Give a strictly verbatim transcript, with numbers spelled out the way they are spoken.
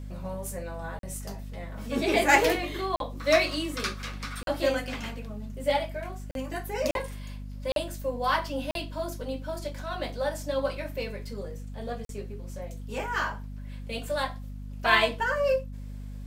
holes in a lot of stuff now. Yeah, it's very cool. Very easy. Okay. I feel like a handy woman. Is that it, girls? I think that's it. Yeah. Thanks for watching. Hey, post when you post a comment, let us know what your favorite tool is. I'd love to see what people say. Yeah. Thanks a lot. Bye. Bye. Bye.